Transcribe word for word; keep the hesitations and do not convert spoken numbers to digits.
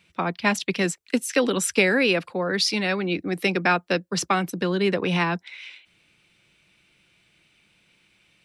podcast because it's a little scary, of course, you know, when you would think about the responsibility that we have.